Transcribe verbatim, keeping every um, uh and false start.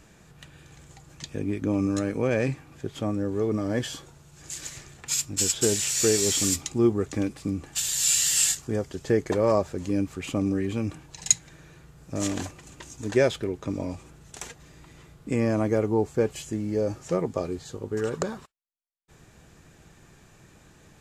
Gotta get going the right way. Fits on there real nice. Like I said, spray it with some lubricant, and we have to take it off again for some reason. Um, the gasket will come off. And I gotta go fetch the uh, throttle body, so I'll be right back.